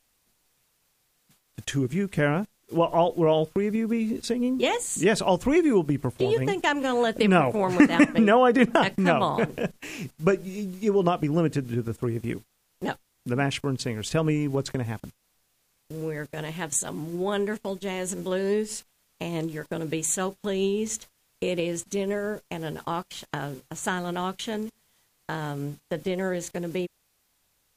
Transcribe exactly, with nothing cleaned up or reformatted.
The two of you, Kara. Well, all, will all three of you be singing? Yes. Yes, all three of you will be performing. Do you think I'm going to let them no. perform without me? No, I do not. Now, come no. on. But it will not be limited to the three of you. No. The Mashburn Singers. Tell me what's going to happen. We're going to have some wonderful jazz and blues, and you're going to be so pleased. It is dinner and an auction, uh, a silent auction. Um, the dinner is going to be